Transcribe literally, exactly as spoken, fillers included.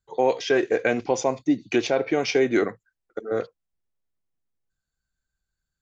O şey en passant değil. Geçer piyon şey diyorum. Ee,